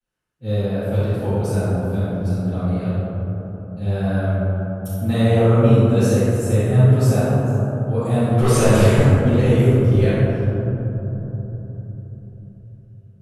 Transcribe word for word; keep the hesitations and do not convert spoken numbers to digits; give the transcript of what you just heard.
eh, fyrtiotvå procent och femtio procent vill ha mer. Eh, nej, jag vill ha mindre sex, säger en procent. Och en procent vill ej uppge.